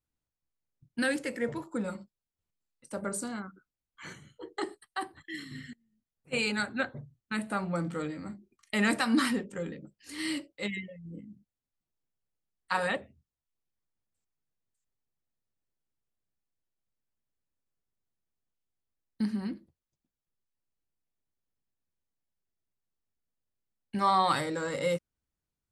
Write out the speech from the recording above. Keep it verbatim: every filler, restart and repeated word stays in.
¿No viste Crepúsculo? Esta persona. Sí, no, no, no es tan buen problema. Eh, no es tan mal el problema. Eh, a ver. Ujú. No, eh, lo de,